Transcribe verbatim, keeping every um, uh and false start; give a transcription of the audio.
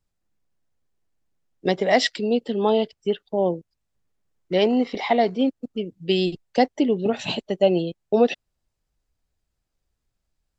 ما تبقاش كمية المية كتير خالص، لأن في الحالة دي انت بيكتل وبيروح في حتة تانية. وما